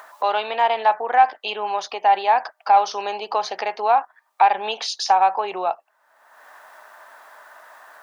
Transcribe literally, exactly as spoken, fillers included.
Oroimenaren lapurrak, hiru mosketariak, Kaos Umendiko sekretua, Armix sagako hiruak.